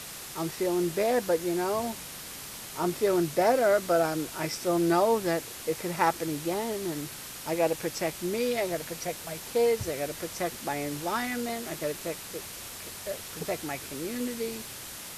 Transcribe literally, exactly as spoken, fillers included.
I'm feeling bad, but you know, I'm feeling better, but I'm, I still know that it could happen again, and I got to protect me, I got to protect my kids, I got to protect my environment, I got to protect, protect my community.